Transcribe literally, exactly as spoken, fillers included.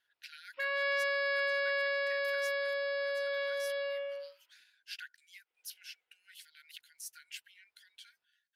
Klar kann man das auch an seiner Qualität festmachen, weil seine Leistungen eben auch stagnierten zwischendurch, weil er nicht konstant spielen konnte.